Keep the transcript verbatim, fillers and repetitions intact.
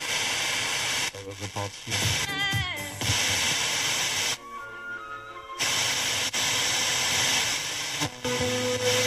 Repartieren.